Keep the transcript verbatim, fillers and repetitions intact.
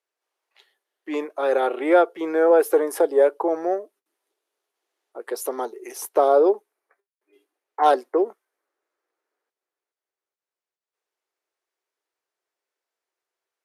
Pin, a ver, arriba pin nueve va a estar en salida como, acá está mal, estado alto,